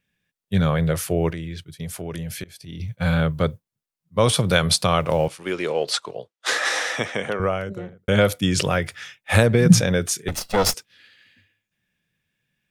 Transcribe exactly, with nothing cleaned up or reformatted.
you know, in their forties, between forty and fifty. Uh, but most of them start off really old school, right? Yeah. They have these like habits, and it's it's just